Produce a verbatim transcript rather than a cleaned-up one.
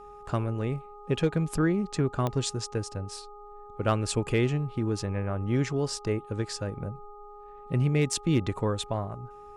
Commonly, it took him three to accomplish this distance, but on this occasion he was in an unusual state of excitement, and he made speed to correspond.